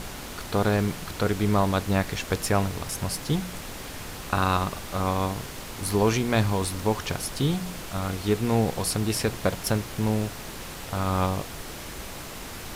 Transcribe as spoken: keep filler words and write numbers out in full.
ktoré, ktorý by mal mať nejaké špeciálne vlastnosti a uh, zložíme ho z dvoch častí. Uh, jednu osemdesiat percent uh,